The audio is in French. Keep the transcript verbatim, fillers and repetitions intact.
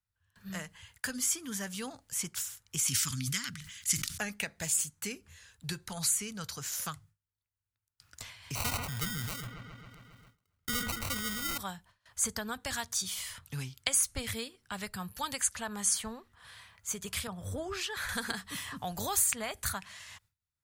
Mmh. Euh, comme si nous avions, cette, et c'est formidable, cette incapacité de penser notre fin. Et c'est une bonne nouvelle. Le titre du livre, c'est un impératif. Oui. Espérer, avec un point d'exclamation, c'est écrit en rouge, en grosses lettres.